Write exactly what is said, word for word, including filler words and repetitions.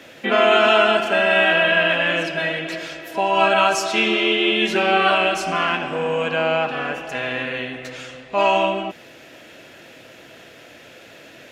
Birth made for us, Jesus manhood hath take. Oh,